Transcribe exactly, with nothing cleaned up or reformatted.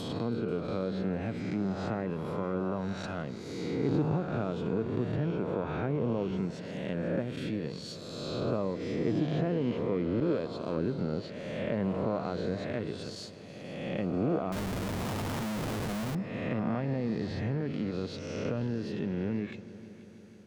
Sponsored person have been silent for a long time. It's a podcast with potential for high emotions and bad feelings. So it's a challenge for you as our listeners and for us as editors. And you are. And my name is Henrik Evers, journalist in Munich.